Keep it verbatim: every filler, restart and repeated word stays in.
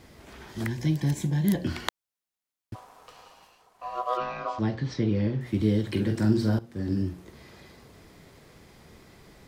And I think that's about it. Like this video. If you did, give it a thumbs up, and